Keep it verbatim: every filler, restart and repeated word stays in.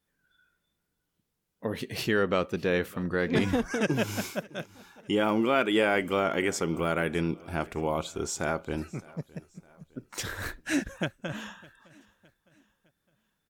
Or hear about the day from Greggy. Yeah, I'm glad. Yeah, I glad. I guess I'm glad I didn't have to watch this happen.